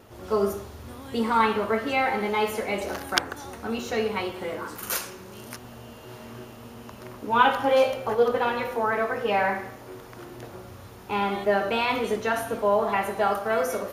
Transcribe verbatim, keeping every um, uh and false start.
goes behind over here and the nicer edge up front. Let me show you how you put it on. You want to put it a little bit on your forehead over here, and the band is adjustable, it has a Velcro, so